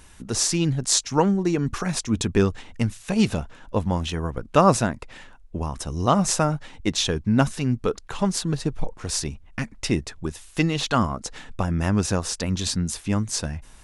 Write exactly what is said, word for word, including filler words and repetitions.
The scene had strongly impressed Rouletabille in favour of Monsieur Robert Darzac, while to Larsa it showed nothing but consummate hypocrisy acted with finished art by Mademoiselle Stangerson's fiancé.